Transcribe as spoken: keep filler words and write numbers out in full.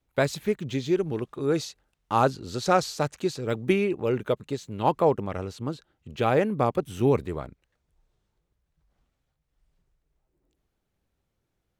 Pacific جزیرٕ مُلک ٲسۍ آز زٕساس ستھَ کِس رگبی ورلڈ کپ کِس ناک آؤٹ مرحلَس منٛز جاین باپتھ زور دِوان۔